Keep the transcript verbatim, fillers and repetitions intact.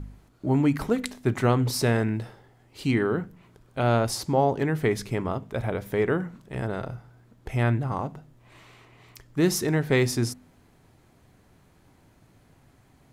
When we clicked the drum send here, a small interface came up that had a fader and a pan knob. This interface is